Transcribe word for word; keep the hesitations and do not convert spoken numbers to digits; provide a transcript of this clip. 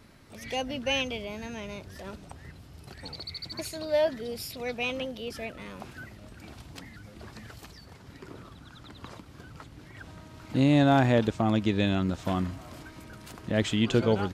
It's gonna be banded in a minute, so. This is a little goose. We're banding geese right now. And I had to finally get in on the fun. Actually, you took over.